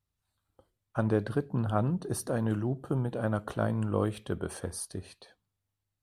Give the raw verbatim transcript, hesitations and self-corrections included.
An der dritten Hand ist eine Lupe mit einer kleinen Leuchte befestigt.